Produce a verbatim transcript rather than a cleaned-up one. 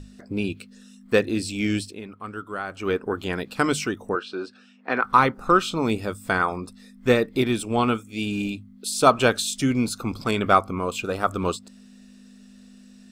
technique that is used in undergraduate organic chemistry courses. And I personally have found that it is one of the subjects students complain about the most, or they have the most